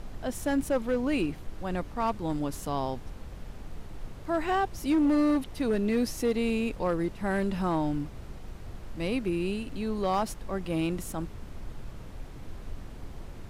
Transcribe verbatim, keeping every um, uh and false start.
a sense of relief when a problem was solved. Perhaps you moved to a new city or returned home. Maybe you lost or gained something.